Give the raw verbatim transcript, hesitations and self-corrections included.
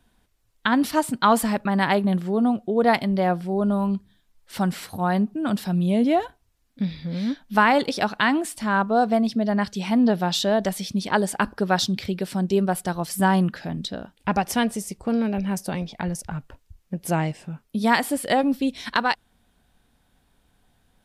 Anfassen außerhalb meiner eigenen Wohnung oder in der Wohnung von Freunden und Familie, mhm. weil ich auch Angst habe, wenn ich mir danach die Hände wasche, dass ich nicht alles abgewaschen kriege von dem, was darauf sein könnte. Aber zwanzig Sekunden und dann hast du eigentlich alles ab mit Seife. Ja, es ist irgendwie, aber